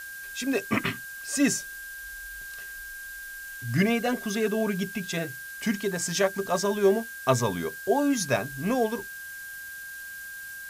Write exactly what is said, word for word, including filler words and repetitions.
Şimdi siz güneyden kuzeye doğru gittikçe Türkiye'de sıcaklık azalıyor mu? Azalıyor. O yüzden ne olur?